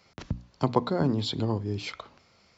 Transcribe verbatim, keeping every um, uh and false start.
а пока не сыграл в ящик